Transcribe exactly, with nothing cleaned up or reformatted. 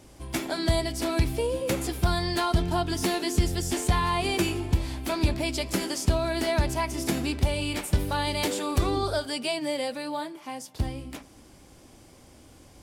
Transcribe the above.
A mandatory fee to fund all the public services for society. From your paycheck to the store, there are taxes to be paid. It's the financial rule of the game that everyone has played.